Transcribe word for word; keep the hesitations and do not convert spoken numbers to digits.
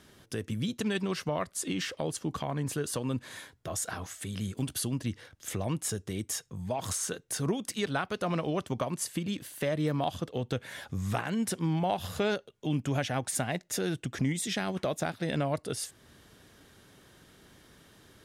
bei weitem nicht nur schwarz ist als Vulkaninsel, sondern dass auch viele und besondere Pflanzen dort wachsen. Ruth, ihr lebt an einem Ort, wo ganz viele Ferien machen oder wollen machen. Und du hast auch gesagt, du geniessest auch tatsächlich eine Art